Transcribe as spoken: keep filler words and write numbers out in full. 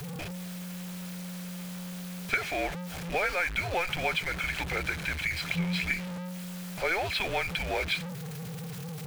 Therefore, while I do want to watch my critical path activities closely, I also want to watch